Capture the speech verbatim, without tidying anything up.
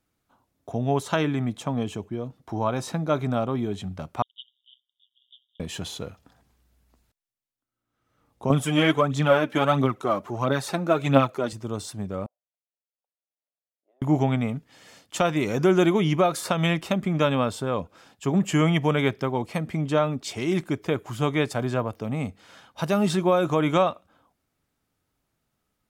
공오사일님이 청해 주셨고요. 부활의 생각이 나로 이어집니다. 박 내셨어요. 권순일, 권진아의 변한 걸까? 부활의 생각이 나까지 들었습니다. 일구공이님, 차디, 애들 데리고 이박 삼일 캠핑 다녀왔어요. 조금 조용히 보내겠다고 캠핑장 제일 끝에 구석에 자리 잡았더니 화장실과의 거리가